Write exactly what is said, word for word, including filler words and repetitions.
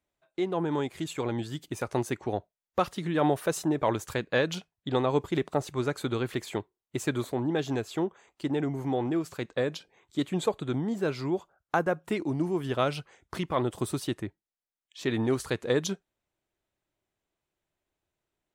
énormément écrit sur la musique et certains de ses courants. Particulièrement fasciné par le straight edge, il en a repris les principaux axes de réflexion, et c'est de son imagination qu'est né le mouvement néo-straight edge, qui est une sorte de mise à jour adaptée aux nouveaux virages pris par notre société. Chez les néo-straight edge,